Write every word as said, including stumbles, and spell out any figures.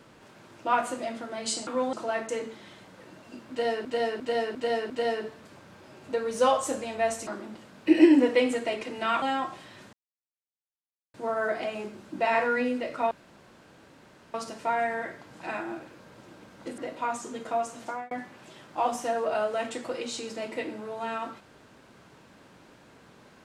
Lots of information collected. The the the the the, the results of the investigation, the things that they could not out were a battery that caused a fire, uh, that possibly caused the fire. Also, uh, electrical issues they couldn't rule out.